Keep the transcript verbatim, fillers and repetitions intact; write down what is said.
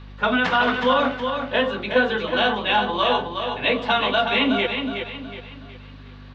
Coming up on the floor? That's because there's a level down below, and they tunneled up in here.